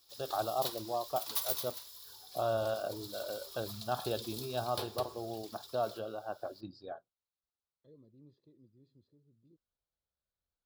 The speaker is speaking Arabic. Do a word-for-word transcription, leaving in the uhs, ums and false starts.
تطبيق على أرض الواقع للأسف آه الناحية الدينية هذه برضو محتاجة لها تعزيز يعني. ايوه، ما دي مشكله، دي مش مشكله الدين.